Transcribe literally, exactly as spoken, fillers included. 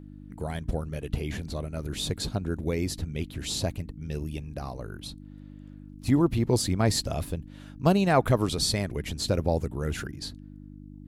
Grind Porn Meditations on another six hundred ways to make your second million dollars. Fewer people see my stuff, and money now covers a sandwich instead of all the groceries.